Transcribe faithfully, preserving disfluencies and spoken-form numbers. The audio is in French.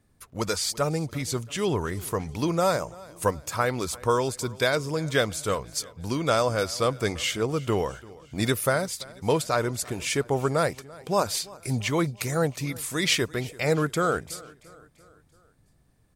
with a stunning piece of jewelry from Blue Nile. From timeless pearls to dazzling gemstones, Blue Nile has something she'll adore. Need it fast? Most items can ship overnight. Plus, enjoy guaranteed free shipping and returns.